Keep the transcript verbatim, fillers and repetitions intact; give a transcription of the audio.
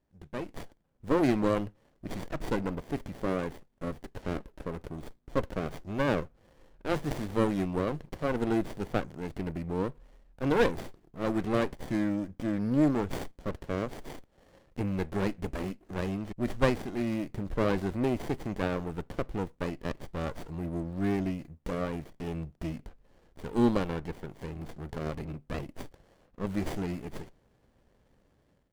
Debate, Volume one, which is episode number fifty-five of the Clerk Chronicles podcast. Now, as this is Volume one, it kind of alludes to the fact that there's going to be more, and there is. I would like to do numerous podcasts in the Great Debate range, which basically comprises me sitting down with a couple of debate experts, and we will really dive in deep to all manner of different things regarding debate. Obviously, it's a